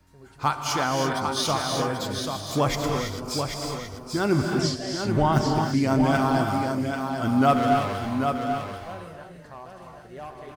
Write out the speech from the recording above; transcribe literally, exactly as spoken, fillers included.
Hot showers and soft beds and flush toilets. Flush toilets. None of us wants to be on that island. Another, another.